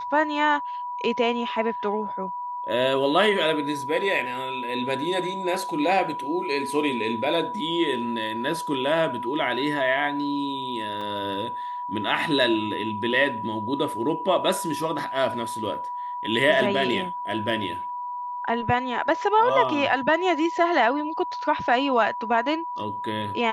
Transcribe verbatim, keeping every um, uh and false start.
اسبانيا؟ ايه تاني حابب تروحه؟ أه والله انا بالنسبه لي يعني أنا المدينه دي الناس كلها بتقول ال- سوري البلد دي إن الناس كلها بتقول عليها يعني أه من احلى ال- البلاد موجوده في اوروبا، بس مش واخده حقها في نفس الوقت، اللي هي زي ايه؟ البانيا. البانيا. البانيا؟ بس بقول لك اه. ايه، البانيا دي سهله قوي، ممكن تروح في اي وقت. وبعدين اوكي.